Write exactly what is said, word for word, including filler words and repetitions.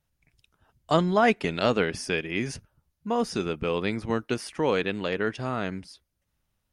Unlike in other cities, most of the buildings weren't destroyed in later times.